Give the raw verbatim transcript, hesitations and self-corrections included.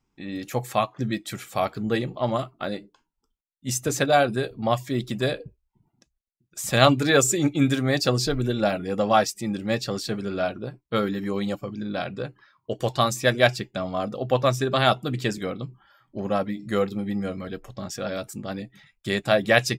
e, çok farklı bir tür, farkındayım ama hani isteselerdi Mafya ikide San Andreas'ı in- indirmeye çalışabilirlerdi ya da Vice'de indirmeye çalışabilirlerdi. Öyle bir oyun yapabilirlerdi. O potansiyel gerçekten vardı. O potansiyeli ben hayatımda bir kez gördüm. Uğur abi gördü mü bilmiyorum öyle potansiyel hayatında. Hani G T A'yı gerçekten